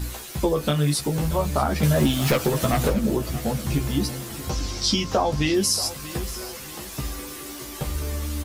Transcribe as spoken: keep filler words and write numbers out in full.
colocando isso como vantagem, né? E já colocando até um outro ponto de vista, que talvez